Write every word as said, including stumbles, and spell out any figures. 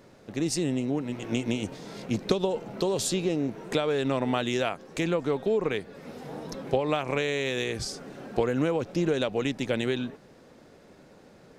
Crisis ni ningún ni, ni, ni, y todo, todo sigue en clave de normalidad. ¿Qué es lo que ocurre? Por las redes, por el nuevo estilo de la política a nivel